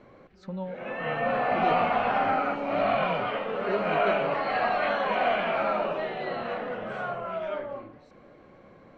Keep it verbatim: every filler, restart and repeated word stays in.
その、